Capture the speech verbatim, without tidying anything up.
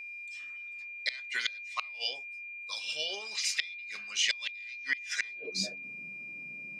after that foul, the whole stadium was yelling angry things.